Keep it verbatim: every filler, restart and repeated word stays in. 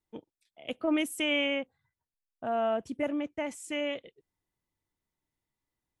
è come se uh, ti permettesse